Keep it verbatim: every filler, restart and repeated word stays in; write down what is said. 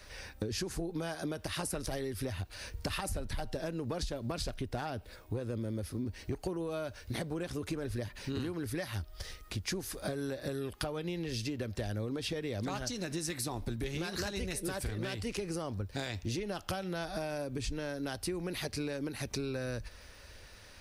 شوفوا ما ما تحصلت عليه الفلاحه، تحصلت حتى انه برشا برشا قطاعات، وهذا ما ما يقولوا نحبوا ناخذوا كيما الفلاحه. اليوم الفلاحه كي تشوف القوانين الجديده نتاعنا والمشاريع، اعطينا دي زيكزامبل باهيين خلي الناس تفهم. نعطيك اكزامبل، جينا قالنا باش نعطيو منحه منحه